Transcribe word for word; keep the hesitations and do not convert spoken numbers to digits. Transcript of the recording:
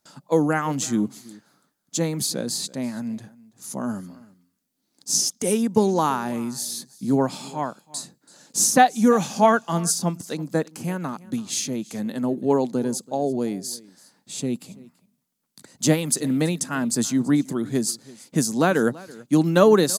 around you. James says, stand firm. Stabilize your heart. Set your heart on something that cannot be shaken in a world that is always shaking. James, and many times as you read through his, his letter, you'll notice